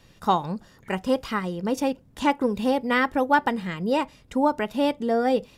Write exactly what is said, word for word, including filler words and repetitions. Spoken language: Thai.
ของประเทศไทยไม่ใช่แค่กรุงเทพนะเพราะว่าปัญหาเนี้ยทั่วประเทศเลย